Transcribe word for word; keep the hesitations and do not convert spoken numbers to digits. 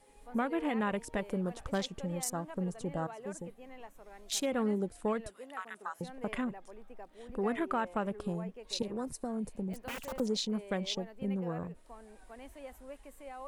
Margaret had not expected much pleasure to herself from Mister Bell's visit. She had only looked forward to it on her father's account. But when her godfather came, she at once fell into the most beautiful position of friendship in the world.